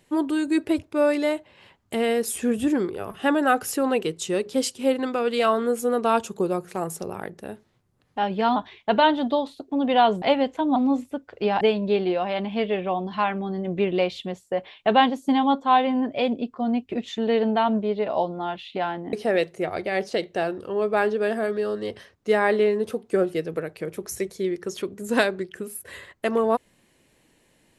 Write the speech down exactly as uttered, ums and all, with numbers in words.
O duyguyu pek böyle e, sürdürmüyor. Hemen aksiyona geçiyor. Keşke Harry'nin böyle yalnızlığına daha çok odaklansalardı. Ya, ya ya bence dostluk bunu biraz evet ama yalnızlık ya dengeliyor. Yani Harry, Ron, Hermione'nin birleşmesi. Ya bence sinema tarihinin en ikonik üçlülerinden biri onlar yani. Evet ya, gerçekten, ama bence böyle Hermione diğerlerini çok gölgede bırakıyor. Çok zeki bir kız, çok güzel bir kız. Emma